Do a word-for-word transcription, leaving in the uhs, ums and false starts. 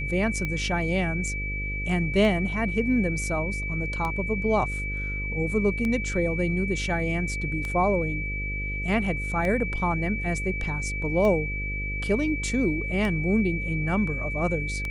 advance of the Cheyennes, and then had hidden themselves on the top of a bluff overlooking the trail they knew the Cheyennes to be following, and had fired upon them as they passed below, killing two and wounding a number of others.